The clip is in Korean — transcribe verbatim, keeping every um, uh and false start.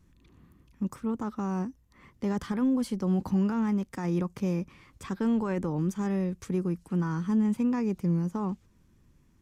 그러다가 내가 다른 곳이 너무 건강하니까 이렇게 작은 거에도 엄살을 부리고 있구나 하는 생각이 들면서